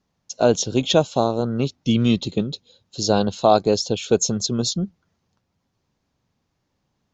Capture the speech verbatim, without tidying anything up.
Ist es als Rikscha-Fahrer nicht demütigend, für seine Fahrgäste schwitzen zu müssen?